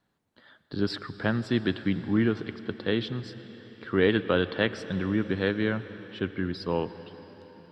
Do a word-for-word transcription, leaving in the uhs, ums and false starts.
The discrepancy between readers' expectations created by the text and the real behavior should be resolved.